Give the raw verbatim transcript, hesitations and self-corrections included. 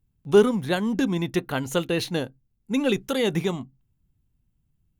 വെറും രണ്ട് മിനിറ്റ് കൺസൾട്ടേഷന് നിങ്ങൾ ഇത്രയധികം